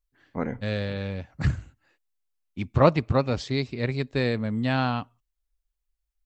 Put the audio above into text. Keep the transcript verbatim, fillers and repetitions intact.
Ωραία. Ε, η πρώτη πρόταση έρχεται με μια